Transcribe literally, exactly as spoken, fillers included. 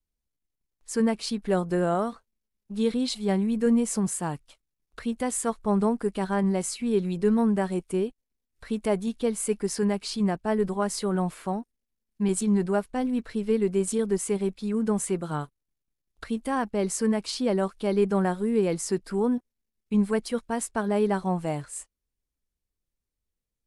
Sonakshi pleure dehors. Girish vient lui donner son sac. Prita sort pendant que Karan la suit et lui demande d'arrêter. Prita dit qu'elle sait que Sonakshi n'a pas le droit sur l'enfant, mais ils ne doivent pas lui priver le désir de serrer Piou dans ses bras. Prita appelle Sonakshi alors qu'elle est dans la rue et elle se tourne. Une voiture passe par là et la renverse.